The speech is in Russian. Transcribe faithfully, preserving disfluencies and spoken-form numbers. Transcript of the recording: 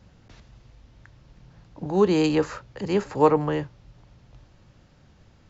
гуреев реформы